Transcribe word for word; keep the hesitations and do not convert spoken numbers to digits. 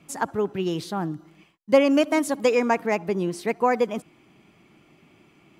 appropriation. The remittance of the earmark revenues recorded in